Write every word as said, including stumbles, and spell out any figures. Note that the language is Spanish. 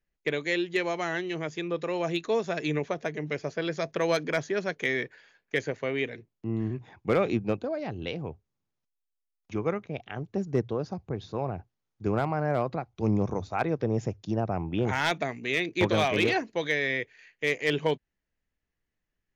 creo que él llevaba años haciendo trovas y cosas, y no fue hasta que empezó a hacerle esas trovas graciosas que, que se fue viral. Mm, bueno, y no te vayas lejos. Yo creo que antes de todas esas personas, de una manera u otra, Toño Rosario tenía esa esquina también. Ah, también. Y porque todavía, ella... porque eh, el hot